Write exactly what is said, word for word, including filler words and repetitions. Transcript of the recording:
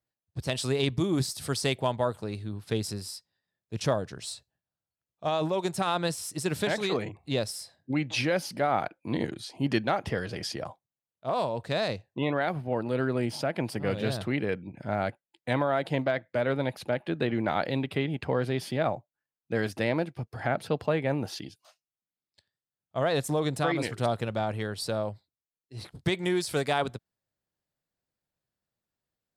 potentially a boost for Saquon Barkley, who faces the Chargers. Uh, Logan Thomas, is it officially? Actually, yes. We just got news. He did not tear his A C L. Oh, okay. Ian Rappaport literally seconds ago oh, just yeah. tweeted, uh, M R I came back better than expected. They do not indicate he tore his A C L. There is damage, but perhaps he'll play again this season. All right, it's Logan Thomas we're talking about here. So big news for the guy with the